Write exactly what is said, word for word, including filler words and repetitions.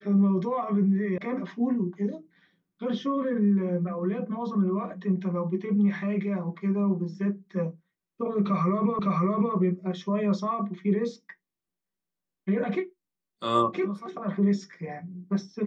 فالموضوع بن- كان مقفول وكده. غير شغل المقاولات معظم الوقت انت لو بتبني حاجة او كده، وبالذات شغل كهرباء كهرباء بيبقى شوية صعب وفي ريسك. هي اكيد اه. اكيد طبعا في ريسك يعني، بس